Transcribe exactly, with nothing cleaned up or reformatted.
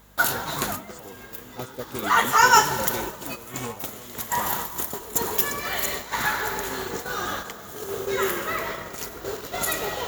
hasta que